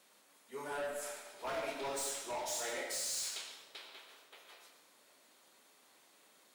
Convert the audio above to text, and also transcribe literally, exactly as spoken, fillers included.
you have y equals log sin x